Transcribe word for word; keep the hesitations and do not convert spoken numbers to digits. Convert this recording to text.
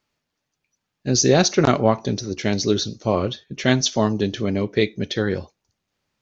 As the astronaut walked into the translucent pod, it transformed into an opaque material.